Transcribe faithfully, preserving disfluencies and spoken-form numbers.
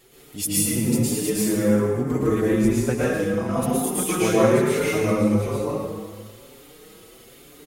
Действительно, если вы проверили статьи, а нас тут человек совершенно не назад.